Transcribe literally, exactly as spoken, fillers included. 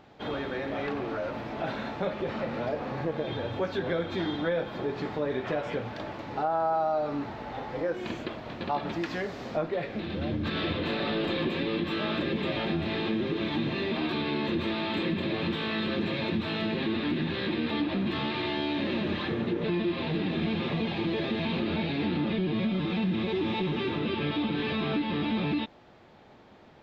Play a Van Halen riff. Okay. Right? What's your go-to riff that you play to test them? Um, I guess Off a T-shirt. Okay.